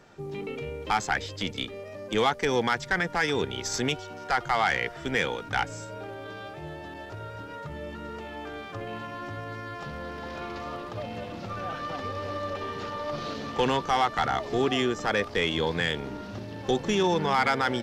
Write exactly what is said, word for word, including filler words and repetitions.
朝しちじ、夜明けを待ちかねたように澄み切った川へ船を出す。この川から放流されてよねん、北洋の荒波